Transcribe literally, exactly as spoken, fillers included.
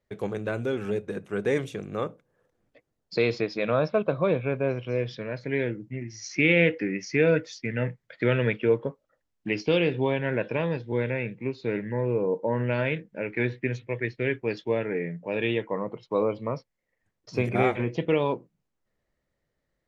recomendando el Red Dead Redemption, ¿no? Sí, sí, sí, no hace falta joyas. Red Dead Redemption ha salido en dos mil diecisiete, dieciocho, si no, si mal no me equivoco. La historia es buena, la trama es buena, incluso el modo online, al que a veces tiene su propia historia y puedes jugar en cuadrilla con otros jugadores más. Está Ya. increíble, che, pero